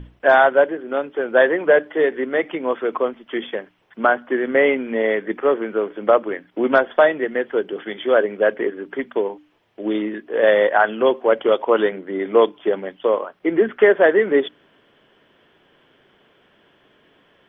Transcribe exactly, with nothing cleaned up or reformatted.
Uh, that is nonsense. I think that uh, the making of a constitution must remain uh, the province of Zimbabweans. We must find a method of ensuring that as a people we uh, unlock what you are calling the logjam and so on. In this case, I think they should